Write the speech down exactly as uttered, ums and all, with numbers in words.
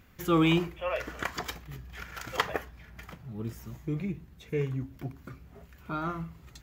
Sorry. 어딨어? 여기 제육볶음. 아.